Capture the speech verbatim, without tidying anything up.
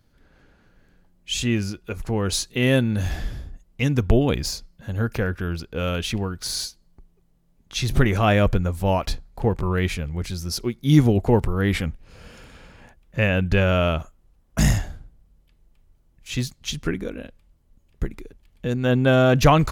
she's, of course, in in The Boys, and her characters, uh, she works, she's pretty high up in the Vought Corporation, which is this evil corporation. And uh, she's she's pretty good at it. Pretty good. And then uh, John